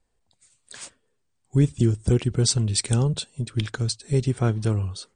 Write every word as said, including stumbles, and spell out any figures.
With your thirty percent discount, it will cost eighty-five dollars.